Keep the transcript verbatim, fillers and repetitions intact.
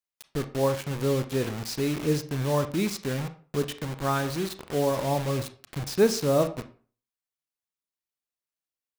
proportion of illegitimacy is the Northeastern, which comprises or almost consists of